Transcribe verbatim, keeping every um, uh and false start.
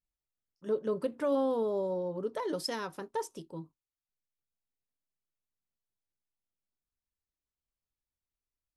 Lo, lo encuentro brutal, o sea, fantástico.